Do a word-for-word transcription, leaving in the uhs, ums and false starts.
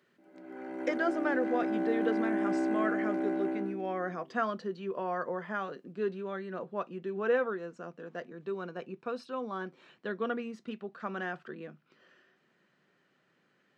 It doesn't matter what you do, it doesn't matter how smart or how good looking you are, or how talented you are, or how good you are, you know, what you do, whatever it is out there that you're doing and that you posted online, there are going to be these people coming after you.